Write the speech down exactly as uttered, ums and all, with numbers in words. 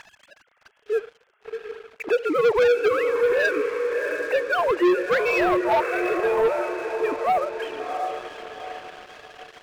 Technology is bringing out all kinds of new products.